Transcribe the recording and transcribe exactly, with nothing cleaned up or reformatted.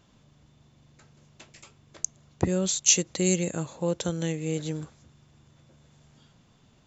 пес четыре охота на ведьм